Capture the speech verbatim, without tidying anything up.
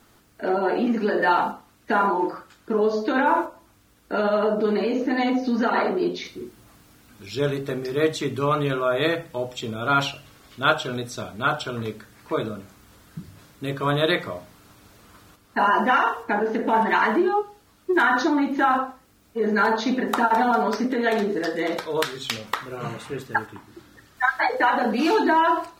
izgleda samog prostora donesene su zajednički. Želite mi reći, donijela je općina Raša, načelnica, načelnik, ko je donio? Neka vam je rekao. Tada, kada se plan radio, načelnica je znači predstavljala nositelja izrade. Odlično, bravo, sve ste rekli. Tada je tada bio da